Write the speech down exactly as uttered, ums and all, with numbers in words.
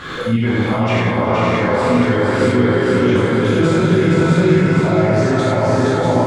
Even punching, punching, punching,